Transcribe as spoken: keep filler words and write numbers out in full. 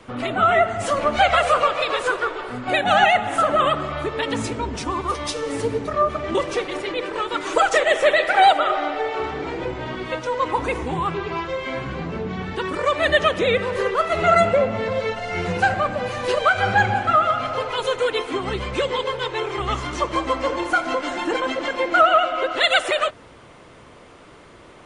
Che mai sono, che mai sono, che mai sono, che mai sono, qui bene si non giova, uccide se mi trova, uccide se mi trova, uccide se mi trova, e giova pochi fuori, da promene già diva, fermate per me, fermate, fermate per me, un naso giù di fiori, io non non averrò, sono poco per me, fermate per me, e bene si non